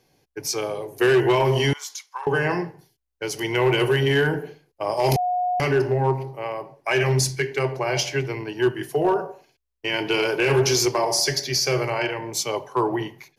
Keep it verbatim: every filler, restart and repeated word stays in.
It's a very well-used program, as we note every year. Uh, almost one hundred more uh, items picked up last year than the year before, and uh, it averages about sixty-seven items uh, per week.